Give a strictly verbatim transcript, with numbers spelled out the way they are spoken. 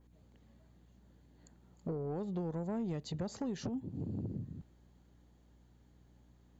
о здорово я тебя слышу